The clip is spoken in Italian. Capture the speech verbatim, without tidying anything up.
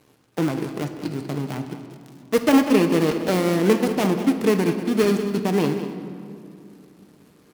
o meglio prestigio salutati. Possiamo credere, eh, non possiamo più credere fideisticamente